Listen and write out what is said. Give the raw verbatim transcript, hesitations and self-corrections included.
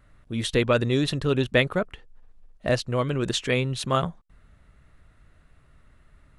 Will you stay by the news until it is bankrupt? Asked Norman with a strange smile.